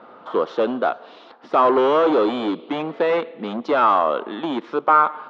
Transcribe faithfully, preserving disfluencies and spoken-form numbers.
所生的。扫罗有一嫔妃，名叫利斯巴，